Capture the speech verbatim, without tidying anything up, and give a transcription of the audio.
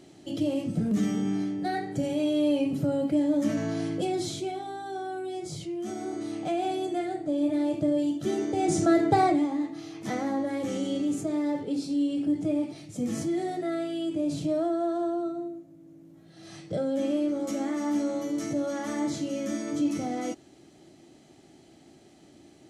He came through, nothing for girl. It's sure, it's true. Ain't nothing I thought you get this matara. Amari ni sabishikute setsunai desho. Doremo ga honto wa shinjitai.